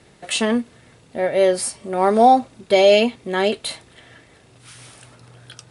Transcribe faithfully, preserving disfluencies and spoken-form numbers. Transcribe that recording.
There is normal, day, night.